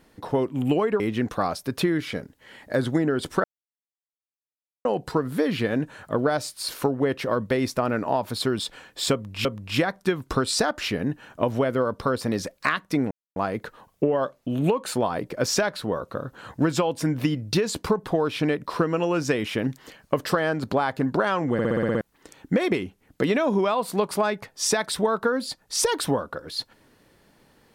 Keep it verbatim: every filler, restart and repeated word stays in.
quote, loiter in prostitution. As Weiner's pre- provision, arrests for which are based on an officer's subjective perception of whether a person is acting like or looks like a sex worker, results in the disproportionate criminalization of trans, black, and brown women. Maybe, but you know who else looks like sex workers? Sex workers.